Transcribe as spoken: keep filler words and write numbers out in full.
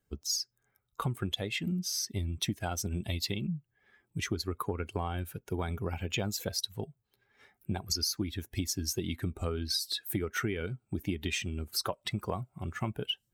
It's Confrontations in two thousand eighteen, which was recorded live at the Wangaratta Jazz Festival. And that was a suite of pieces that you composed for your trio with the addition of Scott Tinkler on trumpet.